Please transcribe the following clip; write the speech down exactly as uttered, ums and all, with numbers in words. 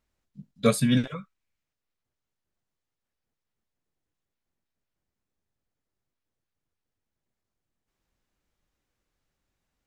Dans ces villes-là?